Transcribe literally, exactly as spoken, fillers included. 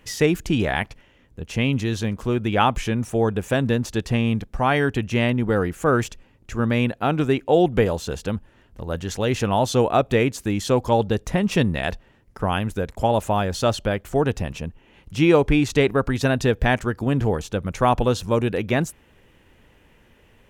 Safety Act. The changes include the option for defendants detained prior to January first to remain under the old bail system. The legislation also updates the so-called detention net, crimes that qualify a suspect for detention. G O P State Representative Patrick Windhorst of Metropolis voted against